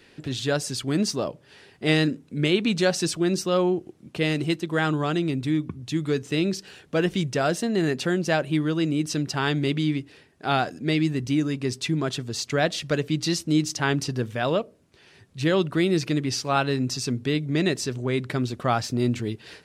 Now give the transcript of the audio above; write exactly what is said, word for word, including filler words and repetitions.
is Justice Winslow. And maybe Justice Winslow can hit the ground running and do do good things. But if he doesn't, and it turns out he really needs some time, maybe uh, maybe the D-League is too much of a stretch. But if he just needs time to develop, Gerald Green is going to be slotted into some big minutes if Wade comes across an injury.